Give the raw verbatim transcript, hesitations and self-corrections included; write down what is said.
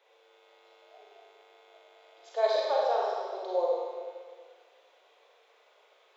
Скажи пацанскому Тору.